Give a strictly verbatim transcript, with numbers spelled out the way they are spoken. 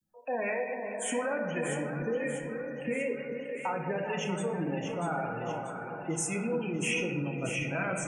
è sulla gente che ha già deciso di non fare, che si riunisce di non vaccinarsi.